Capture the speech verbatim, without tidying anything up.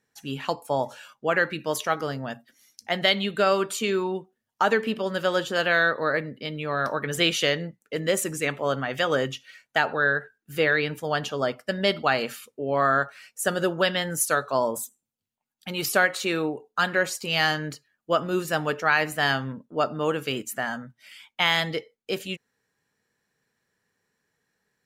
to be helpful. What are people struggling with? And then you go to other people in the village that are, or in, in your organization, in this example, in my village, that were very influential, like the midwife or some of the women's circles. And you start to understand what moves them, what drives them, what motivates them. And if you